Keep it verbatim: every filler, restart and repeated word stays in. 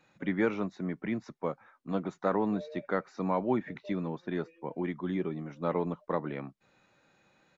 приверженцами принципа многосторонности как самого эффективного средства урегулирования международных проблем.